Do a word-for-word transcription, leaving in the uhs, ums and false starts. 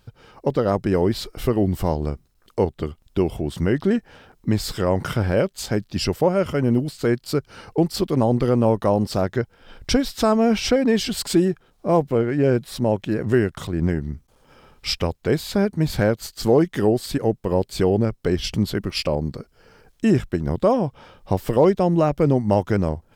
oder auch bei uns verunfallen. Oder durchaus möglich, mein krankes Herz hätte ich schon vorher können aussetzen und zu den anderen Organen sagen, «Tschüss zusammen, schön war es gewesen, aber jetzt mag ich wirklich nicht mehr.» Stattdessen hat mein Herz zwei grosse Operationen bestens überstanden. Ich bin noch da, habe Freude am Leben und mag noch.